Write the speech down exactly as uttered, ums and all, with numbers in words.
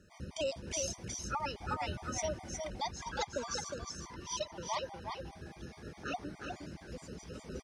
Alright, alright, so, so that's, that's, that's, that's, shit, right, right?